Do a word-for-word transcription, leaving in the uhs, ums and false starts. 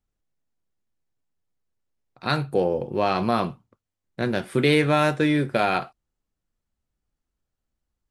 あんこは、まあ、なんだ、フレーバーというか、